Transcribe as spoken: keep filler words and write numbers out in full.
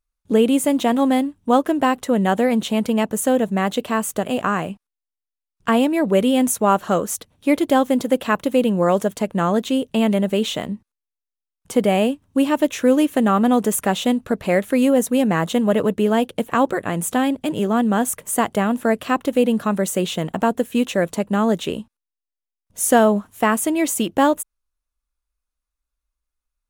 Ladies and gentlemen, welcome back to another enchanting episode of Magicast dot A I. I am your witty and suave host, here to delve into the captivating world of technology and innovation. Today, we have a truly phenomenal discussion prepared for you as we imagine what it would be like if Albert Einstein and Elon Musk sat down for a captivating conversation about the future of technology. So, fasten your seatbelts